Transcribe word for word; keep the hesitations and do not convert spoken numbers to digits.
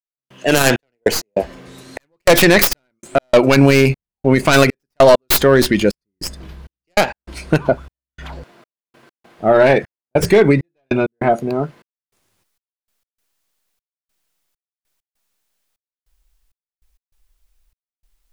And I'm Tony Garcia. And we'll catch you next time uh, when we when we finally get to tell all those stories we just used. Yeah. All right. That's good. We did that in another half an hour.